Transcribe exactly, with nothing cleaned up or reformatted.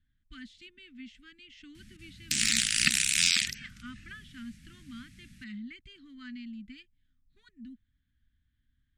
પશ્ચિમી વિશ્વની શોધ વિશે અને આપણા શાસ્ત્રોમાં તે પહેલેથી હોવાને લીધે હું દુઃખ